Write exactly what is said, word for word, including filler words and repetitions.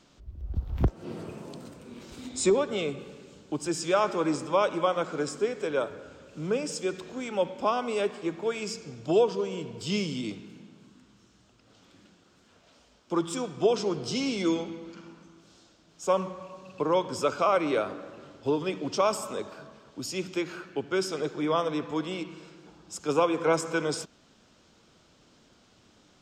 Сьогодні, у це свято Різдва Івана Хрестителя, ми святкуємо пам'ять якоїсь Божої дії. Про цю Божу дію сам пророк Захарія, головний учасник усіх тих описаних у Євангелії подій, сказав якраз тими словами.